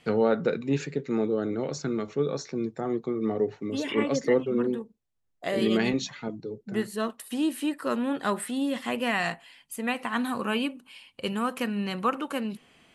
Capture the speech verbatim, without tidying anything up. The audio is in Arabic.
هو د دي فكرة الموضوع، إن هو أصلًا المفروض أصلًا إن التعامل يكون بالمعروف، في والمس حاجة والأصل تانية برضه إن برضه آآ إني ما يعني أهينش حد وبتاع. بالضبط، في في قانون أو في حاجة سمعت عنها قريب، إن هو كان برضه كان